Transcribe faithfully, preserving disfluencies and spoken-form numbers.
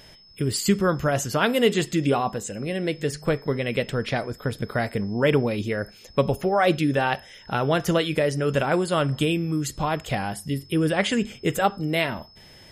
It was super impressive. So I'm going to just do the opposite. I'm going to make this quick. We're going to get to our chat with Chris McCracken right away here. But before I do that, I want to let you guys know that I was on Game Moose podcast. It was actually, it's up now.